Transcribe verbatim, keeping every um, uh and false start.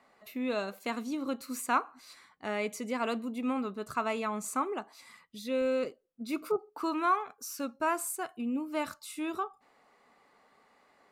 pu euh, faire vivre tout ça euh, et de se dire à l'autre bout du monde, on peut travailler ensemble. Je... Du coup, comment se passe une ouverture